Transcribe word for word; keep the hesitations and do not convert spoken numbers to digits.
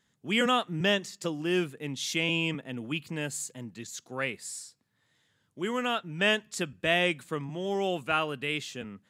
We are not meant to live in shame and weakness and disgrace. We were not meant to beg for moral validation